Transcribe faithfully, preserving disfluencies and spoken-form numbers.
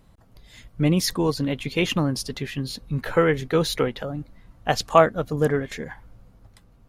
Many schools and educational institutions encourage ghost storytelling as part of the literature.